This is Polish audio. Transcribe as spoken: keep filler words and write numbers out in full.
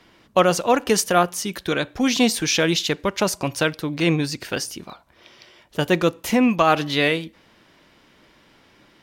oraz orkiestracji, które później słyszeliście podczas koncertu Game Music Festival. Dlatego tym bardziej